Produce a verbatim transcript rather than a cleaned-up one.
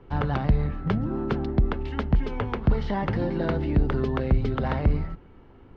I lie. Wish I could love you the way you lie.